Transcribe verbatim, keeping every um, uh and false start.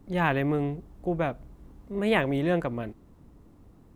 อย่าเลยมึงกูแบบไม่อยากมีเรื่องกับมัน